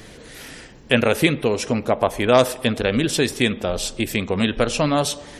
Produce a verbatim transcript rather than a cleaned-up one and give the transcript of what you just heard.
En recintos con capacidad entre mil seiscientas y cinco mil personas